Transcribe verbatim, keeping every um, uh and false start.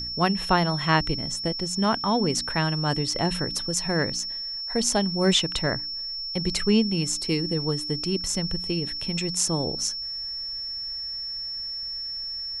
One final happiness that does not always crown a mother's efforts was hers. Her son worshipped her, and between these two there was the deep sympathy of kindred souls.